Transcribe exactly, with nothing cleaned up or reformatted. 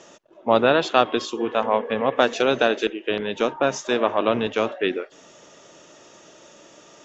مادرش قبل سقوط هواپیما بچه را در جلیقه نجات بسته و حالا نجات پیدا کرده.